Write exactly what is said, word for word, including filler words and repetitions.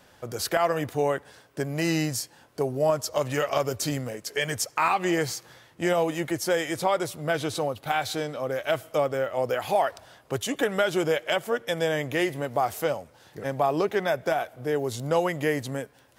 The scouting report, the needs, the wants of your other teammates. And it's obvious, you know, you could say it's hard to measure someone's passion or their, eff or their, or their heart, but you can measure their effort and their engagement by film. Yep. And by looking at that, there was no engagement,